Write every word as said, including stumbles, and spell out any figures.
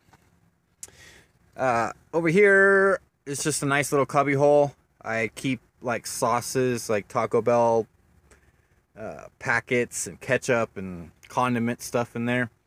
Uh, over here, it's just a nice little cubby hole. I keep like sauces, like Taco Bell uh, packets and ketchup and condiment stuff in there.